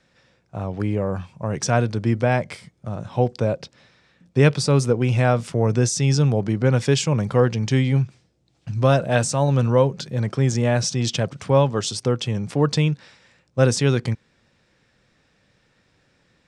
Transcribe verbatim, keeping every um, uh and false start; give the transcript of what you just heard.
Uh, we are, are excited to be back. Uh, hope that the episodes that we have for this season will be beneficial and encouraging to you. But as Solomon wrote in Ecclesiastes chapter twelve, verses thirteen and fourteen, let us hear the conclusion.